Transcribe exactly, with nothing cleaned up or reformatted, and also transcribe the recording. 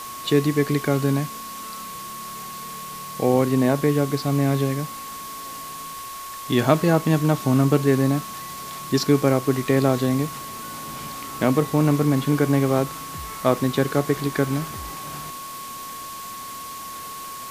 चेदी पे क्लिक कर देना है और ये नया पेज आपके सामने आ जाएगा। यहाँ पे आपने अपना फ़ोन नंबर दे देना है जिसके ऊपर आपको डिटेल आ जाएंगे। यहाँ पर फ़ोन नंबर मेंशन करने के बाद आपने चरखा पे क्लिक करना है।